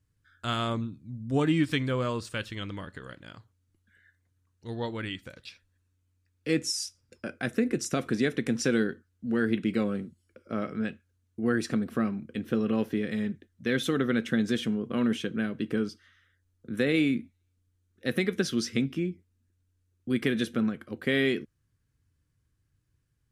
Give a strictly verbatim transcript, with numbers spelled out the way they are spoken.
Um, what do you think Noel is fetching on the market right now? Or what would he fetch? It's, I think it's tough because you have to consider where he'd be going, uh, where he's coming from in Philadelphia. And they're sort of in a transition with ownership now because they, I think if this was Hinkie, we could have just been like, okay,